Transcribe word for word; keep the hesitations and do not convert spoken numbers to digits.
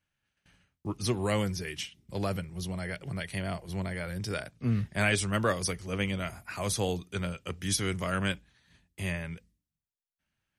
Rowan's age. eleven was when I got when that came out. Was when I got into that, mm. and I just remember I was like living in a household in an abusive environment, and